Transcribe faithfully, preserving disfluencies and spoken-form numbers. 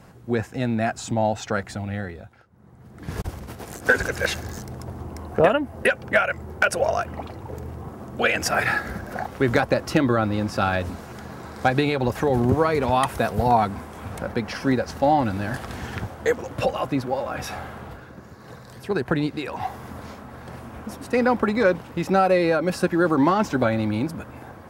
within that small strike zone area. There's a good fish. Got yep. him? Yep, got him. That's a walleye. Way inside. We've got that timber on the inside. By being able to throw right off that log, that big tree that's fallen in there, able to pull out these walleyes. It's really a pretty neat deal. He's staying down pretty good. He's not a uh, Mississippi River monster by any means, but